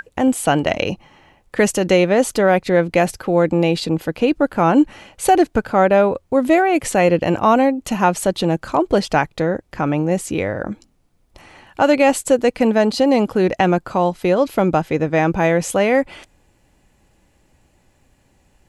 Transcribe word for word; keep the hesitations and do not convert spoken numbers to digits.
and Sunday. Krista Davis, Director of Guest Coordination for CaperCon, said of Picardo, "We're very excited and honored to have such an accomplished actor coming this year." Other guests at the convention include Emma Caulfield from Buffy the Vampire Slayer,